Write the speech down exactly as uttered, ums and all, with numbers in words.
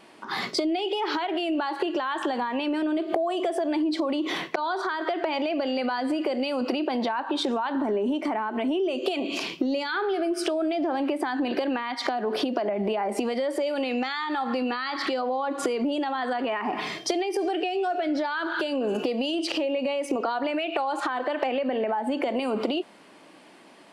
चेन्नई के हर गेंदबाज की क्लास लगाने में उन्होंने कोई कसर नहीं छोड़ी। टॉस हारकर पहले बल्लेबाजी करने उतरी पंजाब की शुरुआत भले ही खराब रही, लेकिन लियाम लिविंगस्टोन ने धवन के साथ मिलकर मैच का रुख ही पलट दिया। इसी वजह से उन्हें मैन ऑफ द मैच के अवार्ड से भी नवाजा गया है। चेन्नई सुपर किंग और पंजाब किंग के बीच खेले गए इस मुकाबले में टॉस हारकर पहले बल्लेबाजी करने उतरी